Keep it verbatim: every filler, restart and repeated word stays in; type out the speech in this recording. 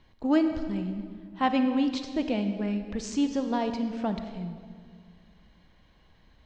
Gwynplaine, having reached the gangway, perceives a light in front of him.